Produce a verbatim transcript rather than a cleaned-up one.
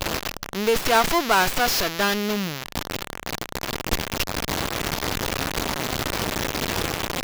Mbesiafo baasa hyɛ dan no mu.